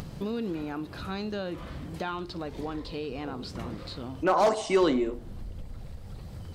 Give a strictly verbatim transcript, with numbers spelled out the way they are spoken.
Moon me, I'm kinda down to like one K and I'm stunned, so. No, I'll heal you.